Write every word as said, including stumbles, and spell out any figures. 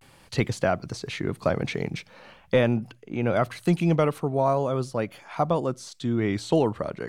take a stab at this issue of climate change. And, you know, after thinking about it for a while, I was like, how about let's do a solar project?